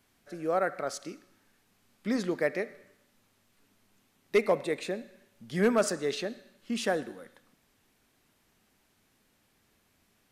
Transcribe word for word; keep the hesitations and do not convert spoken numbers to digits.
You are a trustee. Please look at it. Take objection. Give him a suggestion. He shall do it.